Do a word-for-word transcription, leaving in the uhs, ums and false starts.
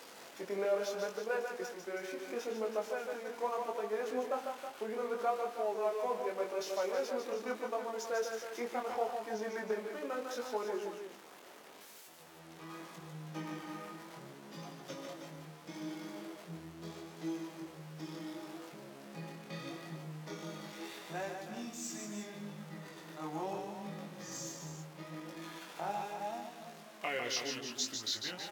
Και την ώρα συμπερδεύτηκε στην περιοχή και σας μεταφέρει την εικόνα από τα γυρίσματα που γίνονται κάτω από δρακόντια με ασφαλές με τους δύο πρωταγωνιστές Ethan Hawke και Zillinden πριν να ξεχωρίζουν. Let me sing you a rose. Άρα, σχόλιο στη μεσημέρι.